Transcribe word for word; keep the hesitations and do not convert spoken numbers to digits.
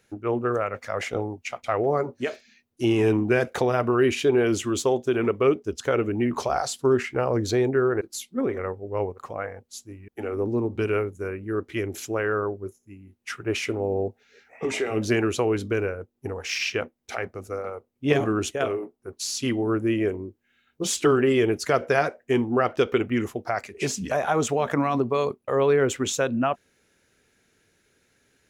builder out of Kaohsiung, Taiwan. Yep. And that collaboration has resulted in a boat that's kind of a new class for Ocean Alexander, and it's really gone over well with clients. The, you know, the little bit of the European flair with the traditional Ocean Alexander's always been a, you know, a ship type of a yeah, boater's yeah. boat that's seaworthy and sturdy, and it's got that and wrapped up in a beautiful package. It's, I, I was walking around the boat earlier as we're setting up.